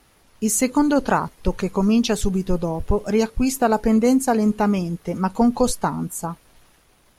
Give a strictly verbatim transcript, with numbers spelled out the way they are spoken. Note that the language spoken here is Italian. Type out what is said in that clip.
Il secondo tratto, che comincia subito dopo, riacquista la pendenza lentamente, ma con costanza.